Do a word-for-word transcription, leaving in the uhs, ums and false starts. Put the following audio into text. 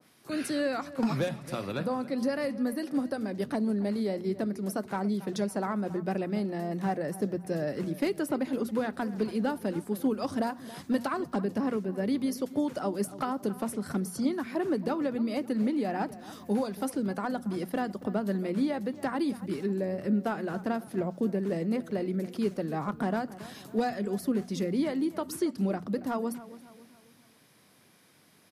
كنت أحكم. دونك الجرائد ما زلت مهتمة بقانون المالية اللي تمت المصادقة عليه في الجلسة العامة بالبرلمان نهار السبت اللي فات. صباح الأسبوع قالت بالإضافة لفصول أخرى متعلقة بالتهرب الضريبي سقوط أو إسقاط الفصل خمسين حرم الدولة بالمئات المليارات، وهو الفصل المتعلق بإفراد قباض المالية بالتعريف بإمضاء الأطراف في العقود الناقلة لملكية العقارات والأصول التجارية لتبسيط مراقبتها